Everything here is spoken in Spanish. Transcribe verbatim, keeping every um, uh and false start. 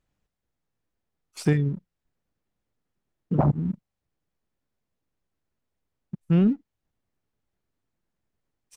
Sí. Ujú. ¿Mm?